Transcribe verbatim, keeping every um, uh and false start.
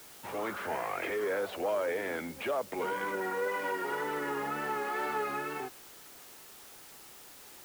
point five K S Y N Joplin.